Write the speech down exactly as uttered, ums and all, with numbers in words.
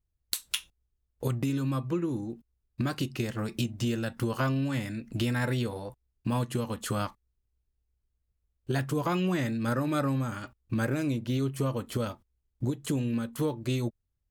Odilo ma bulu ma kiketo i dier latwok angwen gin aryo ma ocwak ocwak. Latwok angwen marom aroma ma rangigi ocwak ocwak gucung ma twokgi